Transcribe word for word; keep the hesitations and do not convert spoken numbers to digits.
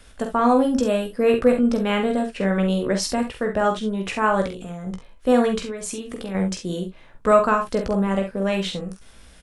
The following day, Great Britain demanded of Germany respect for Belgian neutrality and, failing to receive the guarantee, broke off diplomatic relations.